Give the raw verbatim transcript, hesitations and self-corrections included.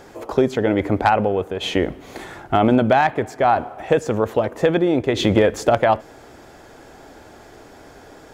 cleats are going to be compatible with this shoe. Um, in the back, it's got hits of reflectivity in case you get stuck out